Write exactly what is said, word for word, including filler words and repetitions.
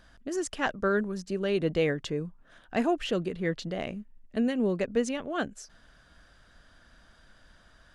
Missus Catbird was delayed a day or two. I hope she'll get here today, and then we'll get busy at once."